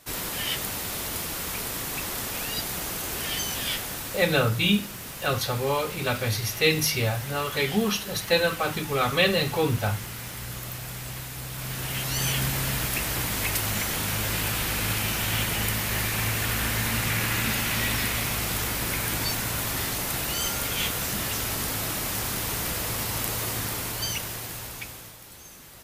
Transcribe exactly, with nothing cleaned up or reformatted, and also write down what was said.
En el vi, el sabor i la persistència del regust es tenen particularment en compte.